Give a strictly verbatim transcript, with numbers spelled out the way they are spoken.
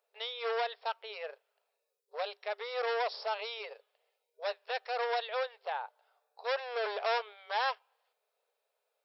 الغني والفقير والكبير والصغير والذكر والأنثى، كل الأمة